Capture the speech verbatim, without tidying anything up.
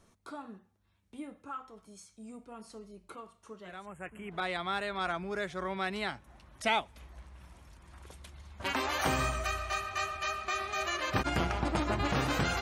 Come, be a part of this European Solidarity Corps project. Estamos aquí, Baia Mare, Maramureș, Romania. Ciao!